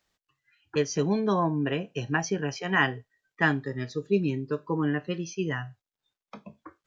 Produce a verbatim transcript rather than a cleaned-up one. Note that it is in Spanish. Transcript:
El segundo hombre es más irracional, tanto en el sufrimiento como en la felicidad.